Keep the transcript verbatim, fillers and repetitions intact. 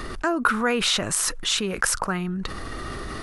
"Oh, gracious!" she exclaimed.